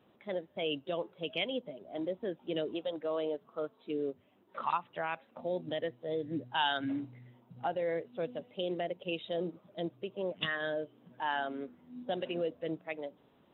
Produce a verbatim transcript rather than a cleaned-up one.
kind of say, don't take anything. And this is, you know, even going as close to cough drops, cold medicine, um, other sorts of pain medications. And speaking as um, somebody who has been pregnant